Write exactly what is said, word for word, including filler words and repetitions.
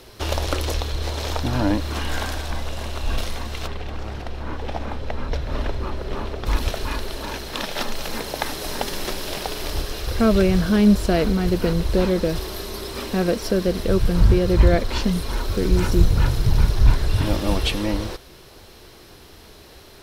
All right. Probably in hindsight might have been better to have it so that it opens the other direction for easy. I don't know what you mean.